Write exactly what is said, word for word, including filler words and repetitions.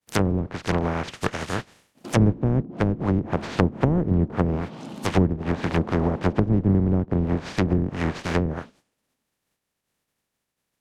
our luck is going to last forever. And the fact that we have so far in Ukraine avoided the use of nuclear weapons doesn't even mean we're not going to use, see the use there.